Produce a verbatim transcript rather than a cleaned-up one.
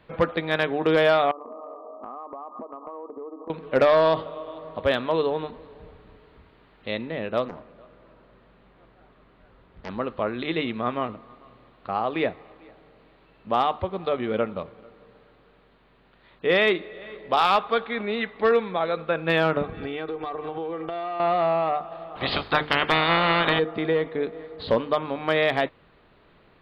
പെട്ടിങ്ങനെ കൂടുകയാണ്. ആ ബാപ്പ നമ്മളോട് ചോദിക്കും, എടോ. അപ്പൊ നമ്മക്ക് തോന്നും എന്നെ എടോ, നമ്മൾ പള്ളിയിലെ ഇമാമാണ്, കാളിയ, ബാപ്പക്ക് എന്തോ വിവരമുണ്ടോ? ഏയ് ബാപ്പക്ക് നീ ഇപ്പോഴും മകൻ തന്നെയാണ്, നീ അത് മറന്നു പോകണ്ട. വിശുദ്ധ കഅബയിലേക്ക് സ്വന്തം ഉമ്മയെ